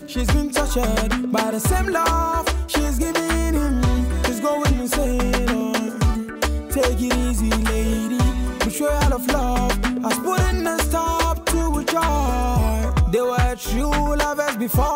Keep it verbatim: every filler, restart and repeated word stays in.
She's been touched by the same love she's giving him. He's going insane. Oh. Take it easy, lady. Betrayal of love has put in a stop to a joy. They were true lovers before.